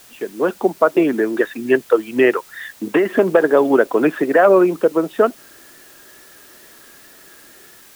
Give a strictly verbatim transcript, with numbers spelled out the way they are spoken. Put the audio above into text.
no es compatible un yacimiento minero de esa envergadura, con ese grado de intervención,